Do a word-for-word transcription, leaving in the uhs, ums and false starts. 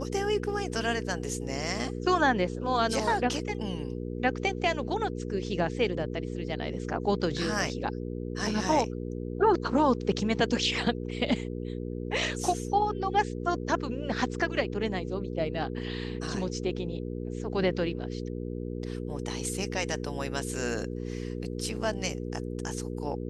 ゴールデンウィーク前に取られたんですね。そうなんです。もうあの楽天、うん、楽天ってあのごのつく日がセールだったりするじゃないですか。ごとじゅうの日が。はいはいはい。取ろう取ろうって決めた時があって、ここを逃すと多分はつかぐらい取れないぞみたいな気持ち的に、はい、そこで取りました。もう大正解だと思います。うちはね、あ、あそこ